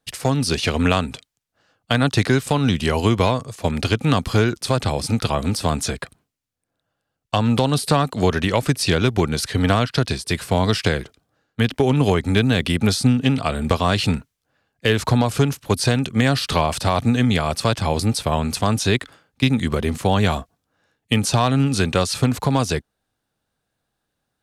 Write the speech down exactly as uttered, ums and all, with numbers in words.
von sicherem Land. Ein Artikel von Lydia Röber vom dritten April zweitausenddreiundzwanzig. Am Donnerstag wurde die offizielle Bundeskriminalstatistik vorgestellt. Mit beunruhigenden Ergebnissen in allen Bereichen. elf Komma fünf Prozent mehr Straftaten im Jahr zweitausendzweiundzwanzig gegenüber dem Vorjahr. In Zahlen sind das fünf Komma sechs